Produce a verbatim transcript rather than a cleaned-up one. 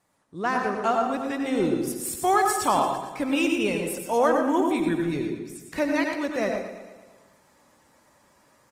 Lather up with the news, sports talk, comedians, or movie reviews. Connect with it.